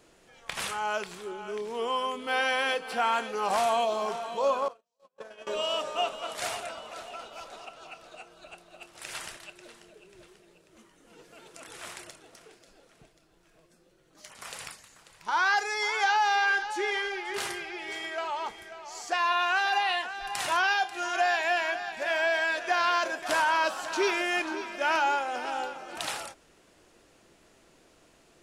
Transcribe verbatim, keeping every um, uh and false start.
مظلوم تنها هر یتیمی را سر قبر پدر تسکین دهد.